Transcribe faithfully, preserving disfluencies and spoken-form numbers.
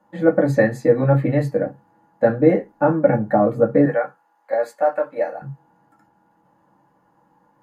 és la presència d'una finestra, també amb brancals de pedra, que està tapiada.